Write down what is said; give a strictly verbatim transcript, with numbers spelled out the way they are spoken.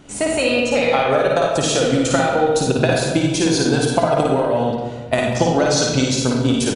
Sissy too. I read about the show. You travel to the best beaches in this part of the world and pull recipes from each of them.